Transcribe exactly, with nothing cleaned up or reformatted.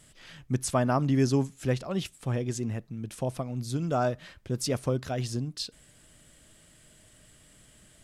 mit zwei Namen, die wir so vielleicht auch nicht vorhergesehen hätten, mit Vorfang und Syndal plötzlich erfolgreich sind.